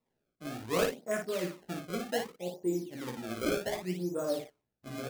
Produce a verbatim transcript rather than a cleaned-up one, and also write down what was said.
Right after I complete that update, I'm going to be right back with you guys.